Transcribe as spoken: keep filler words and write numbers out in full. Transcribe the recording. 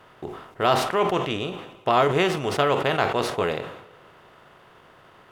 ৰাষ্ট্ৰপতি পাৰভেজ মুশ্বাৰফে নাকচ কৰে।